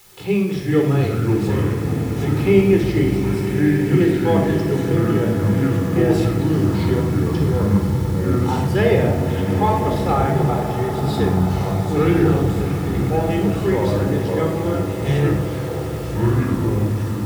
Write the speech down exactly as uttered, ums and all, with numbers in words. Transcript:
Kings vill mig. The King is Jesus. He has brought his dominion, his rulership to earth. Isaiah prophesied about Jesus in increase in his government and